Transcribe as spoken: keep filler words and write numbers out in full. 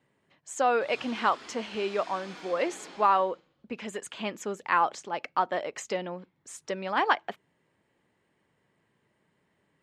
So it can help to hear your own voice while because it cancels out like other external stimuli, like